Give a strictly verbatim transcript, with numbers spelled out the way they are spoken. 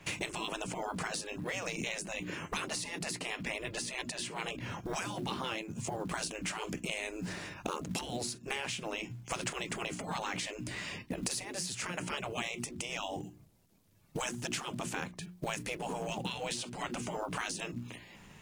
involving the former president really is the Ron DeSantis campaign, and DeSantis running well behind former President Trump in uh, the polls nationally for the twenty twenty-four election. And DeSantis is trying to find a way to deal with the Trump effect, with people who will always support the former president